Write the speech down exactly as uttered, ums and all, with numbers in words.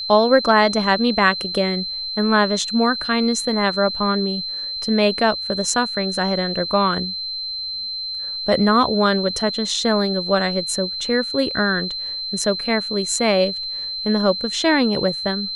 All were glad to have me back again, and lavished more kindness than ever upon me to make up for the sufferings I had undergone. But not one would touch a shilling of what I had so cheerfully earned and so carefully saved, in the hope of sharing it with them.